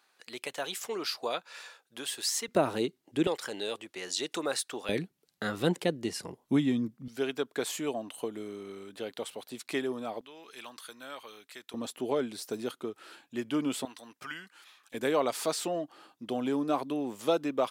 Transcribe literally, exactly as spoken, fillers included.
les Qataris font le choix de se séparer de l'entraîneur du P S G, Thomas Tuchel, un vingt-quatre décembre. Oui, il y a une véritable cassure entre le directeur sportif qu'est Leonardo et l'entraîneur qu'est Thomas Tuchel, c'est-à-dire que les deux ne s'entendent plus. Et d'ailleurs, la façon dont Leonardo va débarquer